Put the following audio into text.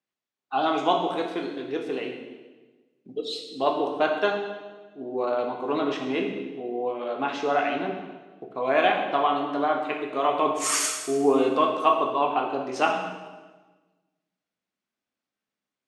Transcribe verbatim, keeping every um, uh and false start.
انا مش بطبخ غير في ال- غير في العيد. بص، بطبخ فته ومكرونه بشاميل ومحشي ورق عنب وكوارع. طبعا انت بقى بتحب الكوارع وتقعد وتقعد تخبط بقى الحركات دي، صح؟